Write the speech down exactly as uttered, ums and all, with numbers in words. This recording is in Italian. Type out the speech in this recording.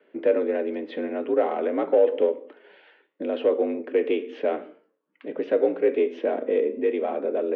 all'interno di una dimensione naturale, ma colto nella sua concretezza, e questa concretezza è derivata dalle